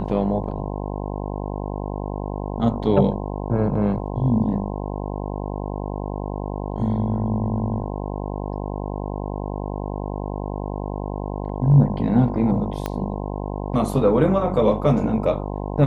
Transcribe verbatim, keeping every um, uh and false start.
と思うかな。あと、うんうん。いいね。うーん。なんだっけな、なんか今のちょっと、まあそうだ、俺もなんかわかんない。なんか、